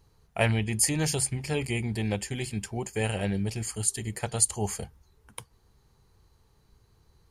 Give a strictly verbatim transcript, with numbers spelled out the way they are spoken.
Ein medizinisches Mittel gegen den natürlichen Tod wäre eine mittelfristige Katastrophe.